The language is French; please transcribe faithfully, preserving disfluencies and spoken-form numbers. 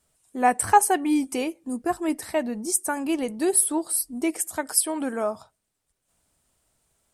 La traçabilité nous permettrait de distinguer les deux sources d'extraction de l'or.